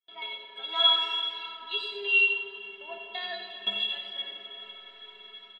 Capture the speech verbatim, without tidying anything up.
class जिसमें total कितने